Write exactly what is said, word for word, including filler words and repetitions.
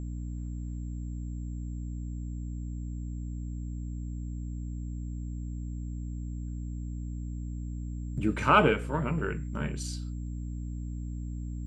You got it, four hundred. Nice.